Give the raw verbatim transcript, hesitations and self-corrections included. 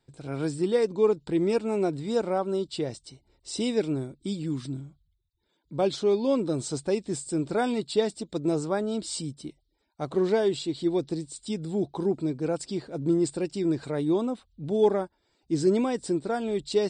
разделяет город примерно на две равные части – северную и южную. Большой Лондон состоит из центральной части под названием Сити, окружающих его тридцати двух крупных городских административных районов – Бора, и занимает центральную часть